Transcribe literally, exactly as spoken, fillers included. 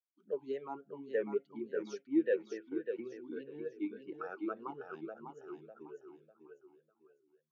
noch jemanden, um der mit ihm das Spiel der Pinguine gegen die Adler Mannheim ansehen will.